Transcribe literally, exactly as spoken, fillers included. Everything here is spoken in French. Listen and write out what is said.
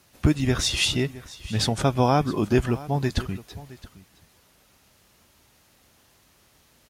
peu diversifiées, mais sont favorables au développement des truites.